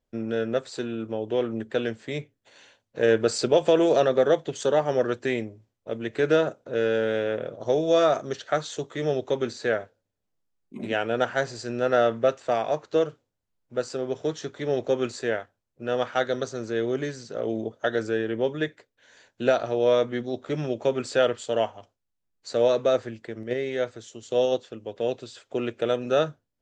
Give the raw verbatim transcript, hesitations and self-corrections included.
ن- نفس الموضوع اللي بنتكلم فيه. آه، بس بافالو انا جربته بصراحة مرتين قبل كده. آه، هو مش حاسه قيمة مقابل سعر. يعني انا حاسس ان انا بدفع اكتر بس ما باخدش قيمة مقابل سعر. انما حاجة مثلا زي ويليز او حاجة زي ريبوبليك، لا هو بيبقوا قيمة مقابل سعر بصراحة. سواء بقى في الكمية، في الصوصات، في البطاطس، في كل الكلام ده.